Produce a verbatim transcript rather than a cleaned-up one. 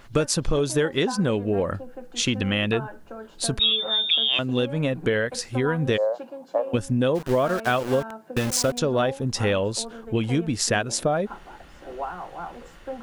But suppose there is no war, she demanded. Suppose one living at barracks here and there, with no broader outlook than such a life entails, will you be satisfied?